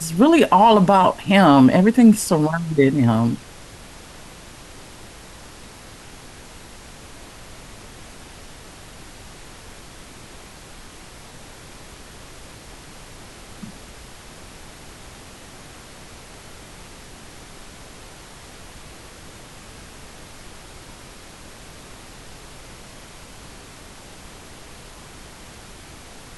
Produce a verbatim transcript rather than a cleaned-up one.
It's really all about him. Everything surrounded him.